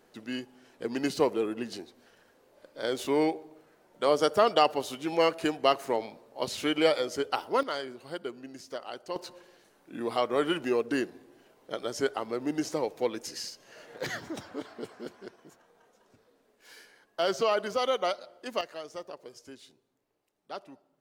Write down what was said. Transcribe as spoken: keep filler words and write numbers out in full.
to be a minister of the religion. And so there was a time that Apostle Juma came back from Australia and said, ah, when I heard the minister, I thought you had already been ordained. And I said, I'm a minister of politics. And so I decided that if I can set up a station, that will